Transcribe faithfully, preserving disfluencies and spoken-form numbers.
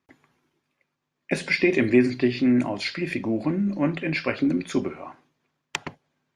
Es besteht im Wesentlichen aus Spielfiguren und entsprechendem Zubehör.